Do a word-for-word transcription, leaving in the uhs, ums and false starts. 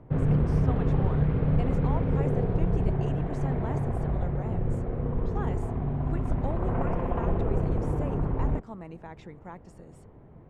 and so much more, and is all priced at fifty to eighty percent less than similar brands. Plus, Quince only works with factories that use safe, ethical manufacturing practices.